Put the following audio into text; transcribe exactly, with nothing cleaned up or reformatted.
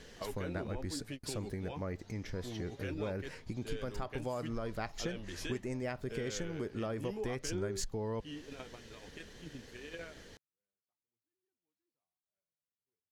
I find that might be something that might interest you as well. You can keep on top of all the live action within the application with live updates and live score up.